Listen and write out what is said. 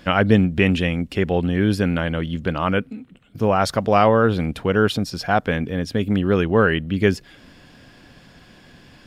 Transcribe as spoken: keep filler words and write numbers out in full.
know, I've been binging cable news, and I know you've been on it the last couple hours and Twitter since this happened, and it's making me really worried because